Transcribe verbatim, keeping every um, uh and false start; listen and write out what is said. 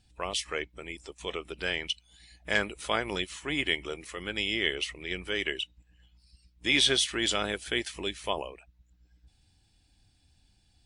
prostrate beneath the foot of the Danes, and finally freed England for many years from the invaders. These histories I have faithfully followed.